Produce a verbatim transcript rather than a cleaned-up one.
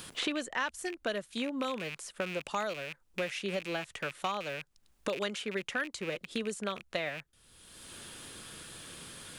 She was absent but a few moments from the parlor where she had left her father, but when she returned to it, he was not there.